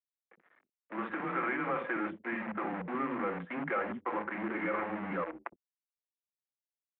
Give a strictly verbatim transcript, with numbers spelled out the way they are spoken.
La seva carrera va ser després interrompuda durant cinc anys per la Primera Guerra Mundial.